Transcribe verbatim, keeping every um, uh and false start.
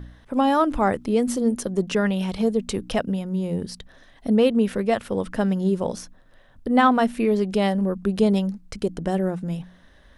For my own part, the incidents of the journey had hitherto kept me amused, and made me forgetful of coming evils, but now my fears again were beginning to get the better of me.